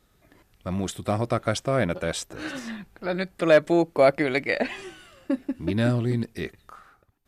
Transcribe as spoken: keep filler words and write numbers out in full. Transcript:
Mä muistutan Hotakaista aina tästä. Kyllä nyt tulee puukkoa kylkeen. Minä olin Ek.